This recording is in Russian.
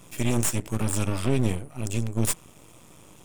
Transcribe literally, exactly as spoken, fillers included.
Конференции по разоружению один год